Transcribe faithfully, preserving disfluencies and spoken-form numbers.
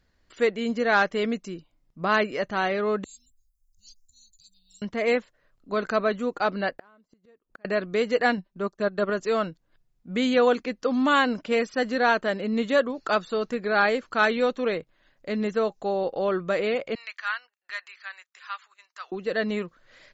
fedhiin jiraatee miti baay'ataa yeroo ta'eef wal kabajuu qabna dhaamsi jedhu ka darbee jedhan Dooktar Dabratsiyoon. Biyya walqixxummaan keessa jiraatan inni jedhu qabsoo Tigraayiif kaayyoo ture inni tokko ol ba'ee inni kaan gadi kan itti hafu hin ta'u jedhaniiru.